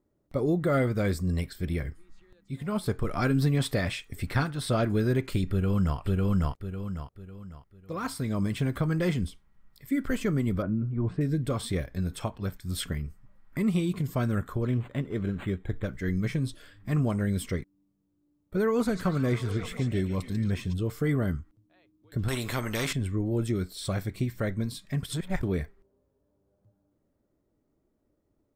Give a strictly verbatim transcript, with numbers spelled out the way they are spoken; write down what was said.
but we'll go over those in the next video. You can also put items in your stash if you can't decide whether to keep it or not, but or not, but or not, but or not. The last thing I'll mention are commendations. If you press your menu button, you will see the dossier in the top left of the screen. In here you can find the recording and evidence you have picked up during missions and wandering the street. But there are also commendations which you can do whilst in missions or free roam. Completing commendations rewards you with cipher key fragments and pursuit hardware.